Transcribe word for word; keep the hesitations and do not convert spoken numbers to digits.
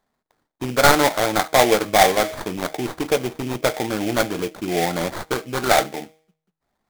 Il brano è una power ballad semi-acustica definita come una delle più oneste dell'album.